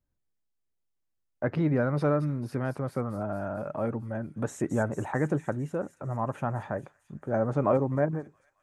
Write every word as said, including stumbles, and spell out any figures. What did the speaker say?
اكيد يعني مثلا سمعت مثلا ايرون مان، بس يعني الحاجات الحديثه انا ما اعرفش عنها حاجه. يعني مثلا ايرون مان